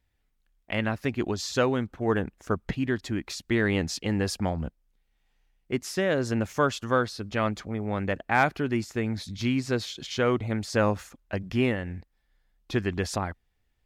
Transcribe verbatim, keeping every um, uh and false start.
And I think it was so important for Peter to experience in this moment. It says in the first verse of John twenty-one that after these things, Jesus showed himself again to the disciples.